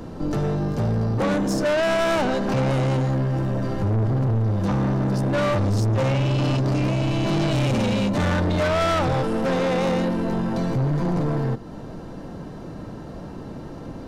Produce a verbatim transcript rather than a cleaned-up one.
Once again, there's no mistaking I'm your friend.